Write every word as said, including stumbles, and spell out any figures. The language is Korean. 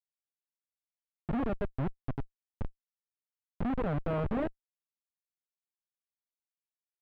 그리고 난 다음에